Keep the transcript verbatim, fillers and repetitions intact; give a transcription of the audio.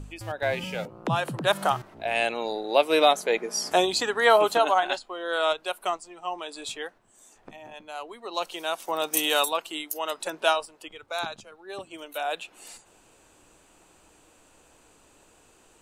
Two Smart Guys show. Live from DEF CON. And lovely Las Vegas. And you see the Rio Hotel behind us where uh, DEF CON's new home is this year. And uh, we were lucky enough, one of the uh, lucky one of ten thousand to get a badge, a real human badge.